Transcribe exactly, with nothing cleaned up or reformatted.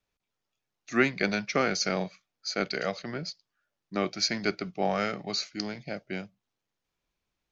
"Drink and enjoy yourself," said the alchemist, noticing that the boy was feeling happier.